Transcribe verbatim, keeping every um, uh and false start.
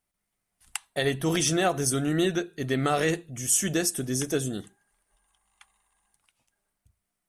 Elle est originaire des zones humides et des marais du sud-est des États-Unis.